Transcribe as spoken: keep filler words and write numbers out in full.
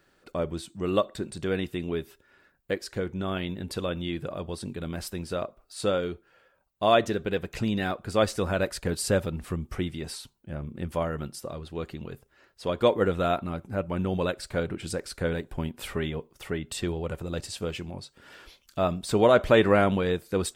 I was reluctant to do anything with Xcode nine until I knew that I wasn't going to mess things up. So I did a bit of a clean out because I still had Xcode seven from previous um, environments that I was working with. So I got rid of that and I had my normal Xcode, which was Xcode eight point three or three point two or whatever the latest version was. Um, so what I played around with, there was